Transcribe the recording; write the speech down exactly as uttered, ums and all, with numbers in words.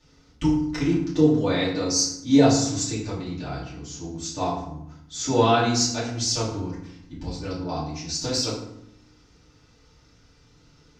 do criptomoedas e a sustentabilidade. Eu sou Gustavo Soares, administrador e pós-graduado em gestão estratégica.